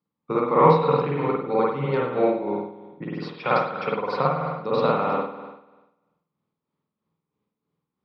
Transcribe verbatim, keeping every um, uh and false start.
Великоросси отримали володіння Волгою від сучасних Чебоксар до Сараду.